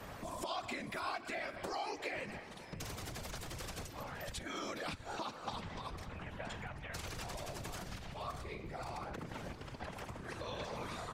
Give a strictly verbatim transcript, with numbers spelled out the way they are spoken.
fucking goddamn broken! Dude! Get back up there. Oh my fucking god. Oh.